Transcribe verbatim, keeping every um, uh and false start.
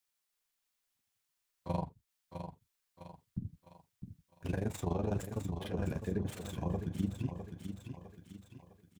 اه اه اه اه العيال الصغيرة لسه شبه الأتاري بس صغيرة في الإيد دي.